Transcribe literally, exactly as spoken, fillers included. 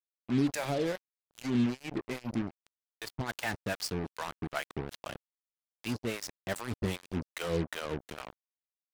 Need to hire? You need Indeed. This podcast episode is brought to you by Coors Light. These days, everything is go, go, go.